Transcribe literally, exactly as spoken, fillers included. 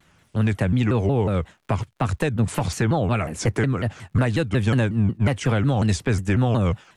On est à mille euros euh, par, par tête, donc forcément, voilà, c'était Mayotte devient naturellement une espèce d'aimant euh,